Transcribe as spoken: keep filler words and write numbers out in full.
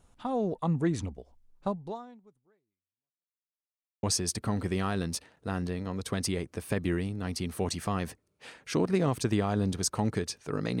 How unreasonable. How blind with rage. Forces to conquer the island, landing on the twenty-eighth of February nineteen forty-five. Shortly after the island was conquered, the remaining